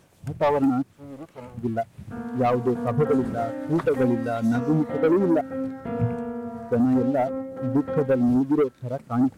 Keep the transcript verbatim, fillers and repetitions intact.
ವಾತಾವರಣ ಚೂರು ಚೆನ್ನಾಗಿಲ್ಲ. ಯಾವುದೇ ಸಭೆಗಳಿಲ್ಲ, ಕೂಟಗಳಿಲ್ಲ, ನಗುಮುಖಗಳೂ ಇಲ್ಲ. ಜನ ಎಲ್ಲ ದುಃಖದಲ್ಲಿ ಮುಳುಗಿರೋ ಥರ ಕಾಣಿಸ್ತಾರೆ.